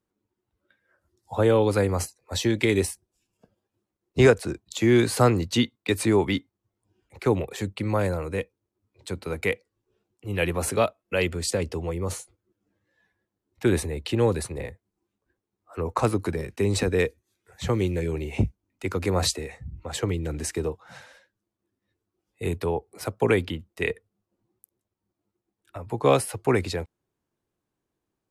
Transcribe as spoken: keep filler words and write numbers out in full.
おはようございます。まあ、集計です。にがつじゅうさんにち月曜日。今日も出勤前なので、ちょっとだけになりますが、ライブしたいと思います。とですね、昨日ですね、あの、家族で電車で庶民のように出かけまして、まあ庶民なんですけど、えっと、札幌駅行って、あ、僕は札幌駅じゃなくて、